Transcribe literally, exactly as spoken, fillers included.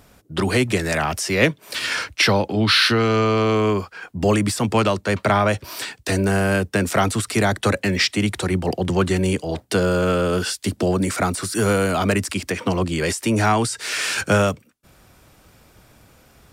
druhej generácie, čo už e, boli, by som povedal, to je práve ten, ten francúzsky reaktor en štyri, ktorý bol odvodený od e, z tých pôvodných francúz, e, amerických technológií Westinghouse. E,